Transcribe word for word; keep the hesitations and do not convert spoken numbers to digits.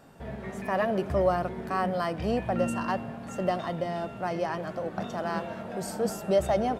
Sekarang dikeluarkan lagi pada saat sedang ada perayaan atau upacara khusus. Biasanya